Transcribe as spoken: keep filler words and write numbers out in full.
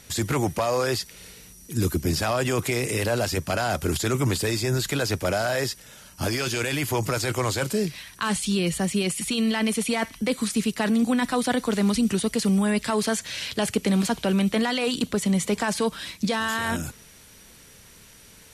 Estoy preocupado es lo que pensaba yo que era la separada, pero usted lo que me está diciendo es que la separada es... Adiós, Yoreli, fue un placer conocerte. Así es, así es, sin la necesidad de justificar ninguna causa. Recordemos incluso que son nueve causas las que tenemos actualmente en la ley y pues en este caso ya... O sea...